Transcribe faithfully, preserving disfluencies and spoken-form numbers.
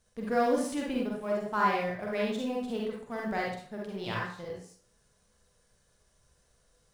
The girl was stooping before the fire, arranging a cake of cornbread to cook in the ashes.